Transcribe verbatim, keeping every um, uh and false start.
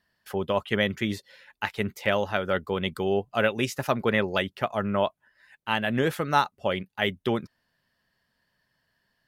full documentaries, I can tell how they're going to go, or at least if I'm going to like it or not. And I knew from that point, I don't